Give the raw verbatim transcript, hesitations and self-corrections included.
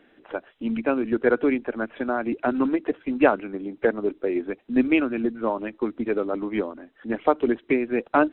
invitando gli operatori internazionali a non mettersi in viaggio nell'interno del paese, nemmeno nelle zone colpite dall'alluvione. Ne ha fatto le spese anche